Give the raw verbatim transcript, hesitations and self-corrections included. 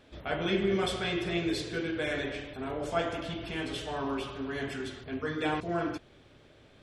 I believe we must maintain this good advantage, and I will fight to keep Kansas farmers and ranchers and bring down foreign